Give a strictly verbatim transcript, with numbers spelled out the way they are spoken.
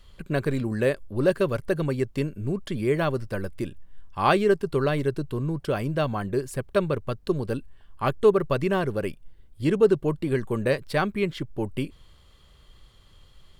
New York நகரில் உள்ள உலக வர்த்தக மையத்தின் நூற்று ஏழாவது தளத்தில் ஆயிரத்து தொள்ளாயிரத்து தொண்ணூற்று ஐந்தாம் ஆண்டு செப்டம்பர் பத்து முதல் அக்டோபர் பதினாறு வரை இருபது போட்டிகள் கொண்ட சாம்பியன்ஷிப் போட்டி.